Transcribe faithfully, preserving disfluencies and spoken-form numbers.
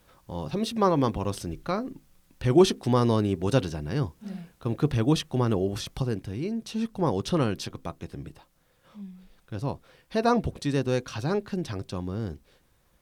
어, 삼십만 원만 벌었으니까 백오십구만 원이 모자르잖아요. 네. 그럼 그 백오십구만의 오십 퍼센트인 칠십구만 오천 원을 지급받게 됩니다. 음. 그래서 해당 복지제도의 가장 큰 장점은